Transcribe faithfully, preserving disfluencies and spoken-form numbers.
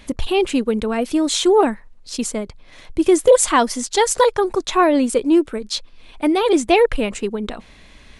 The pantry window, I feel sure, she said, because this house is just like Uncle Charlie's at Newbridge, and that is their pantry window.